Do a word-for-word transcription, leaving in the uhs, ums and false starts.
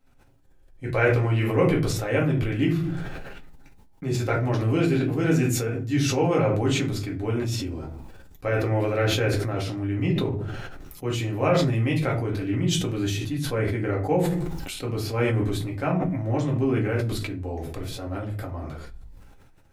И поэтому в Европе постоянный прилив, если так можно выразиться, дешевой рабочей баскетбольной силы. Поэтому, возвращаясь к нашему лимиту, очень важно иметь какой-то лимит, чтобы защитить своих игроков, чтобы своим выпускникам можно было играть в баскетбол в профессиональных командах.